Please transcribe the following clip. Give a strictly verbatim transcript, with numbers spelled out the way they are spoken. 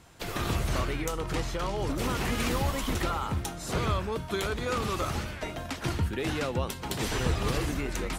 壁際のプレッシャーをうまく利用できるか。さあもっとやり合うのだ。プレイヤーワン、ここでドライブゲージが